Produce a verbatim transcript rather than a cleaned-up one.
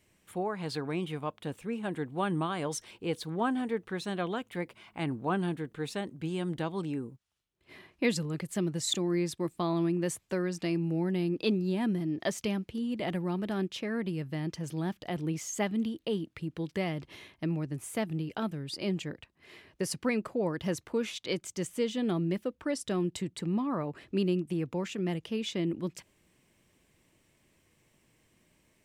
four has a range of up to three hundred one miles. It's one hundred percent electric and one hundred percent B M W. Here's a look at some of the stories we're following this Thursday morning. In Yemen, a stampede at a Ramadan charity event has left at least seventy-eight people dead and more than seventy others injured. The Supreme Court has pushed its decision on mifepristone to tomorrow, meaning the abortion medication will t-